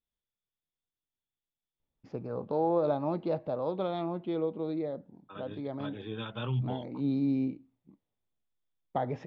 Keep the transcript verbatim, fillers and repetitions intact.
Y se quedó toda la noche, hasta la otra la noche y el otro día Para que, para que prácticamente. se hidratara un Na- poco. Y para que